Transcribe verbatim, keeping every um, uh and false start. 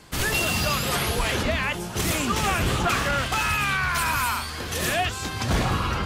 Let's not run away yet! Come on, sucker! Ah! Yes!